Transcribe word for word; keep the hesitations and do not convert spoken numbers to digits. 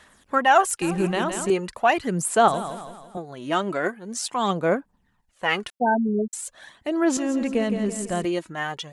Mordowski, who now seemed quite himself, only younger and stronger, thanked Famulus and resumed again his study of magic.